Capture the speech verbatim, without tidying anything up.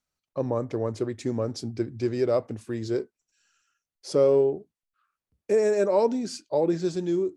a month or once every two months and div divvy it up and freeze it. So, and, and all these, all these is a new